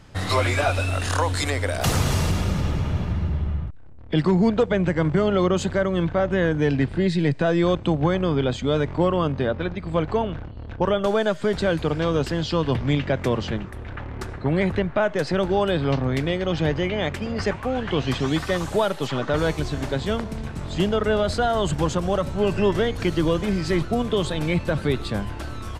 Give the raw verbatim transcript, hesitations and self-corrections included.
Actualidad rojinegra. El conjunto pentacampeón logró sacar un empate del difícil estadio Otto Bueno de la ciudad de Coro ante Atlético Falcón por la novena fecha del torneo de ascenso dos mil catorce. Con este empate a cero goles, los rojinegros ya llegan a quince puntos y se ubican cuartos en la tabla de clasificación, siendo rebasados por Zamora Fútbol Club B, que llegó a dieciséis puntos en esta fecha.